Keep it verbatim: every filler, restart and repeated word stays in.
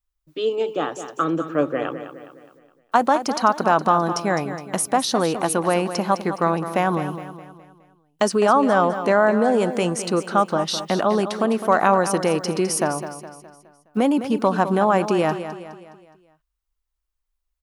Being a guest on the program. I'd like to talk about volunteering, especially as a way to help your growing family. As we all know, there are a million things to accomplish and only twenty-four hours a day to do so. Many people have no idea